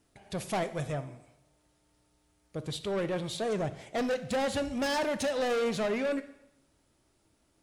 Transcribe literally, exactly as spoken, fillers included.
to fight with him. But the story doesn't say that. And it doesn't matter to Eleazar. You understand?